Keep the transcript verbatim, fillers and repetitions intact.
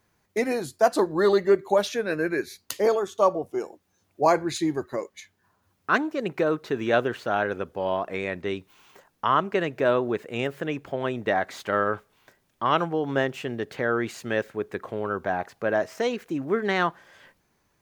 It is. That's a really good question, and it is Taylor Stubblefield, wide receiver coach. I'm going to go to the other side of the ball, Andy. I'm going to go with Anthony Poindexter. Honorable mention to Terry Smith with the cornerbacks. But at safety, we're now